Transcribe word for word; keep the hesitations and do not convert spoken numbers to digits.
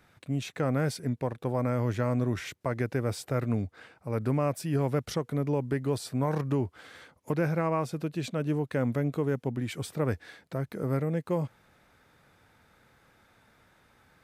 Knížka ne z importovaného žánru špagety westernů, ale domácího vepřoknedlo bigos nordu. Odehrává se totiž na divokém venkově poblíž Ostravy. Tak, Veroniko?